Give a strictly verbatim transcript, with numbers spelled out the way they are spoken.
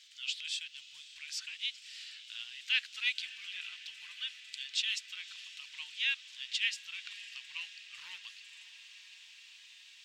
что сегодня будет происходить. Итак, треки были отобраны. Часть треков отобрал я, часть треков отобрал робот.